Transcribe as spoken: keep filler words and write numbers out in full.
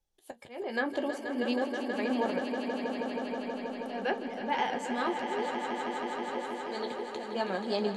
فاكراه لأنها متروسة من rewatch سبعين مرة. فببدأ بقى أسمعه من غير ترجمة يعني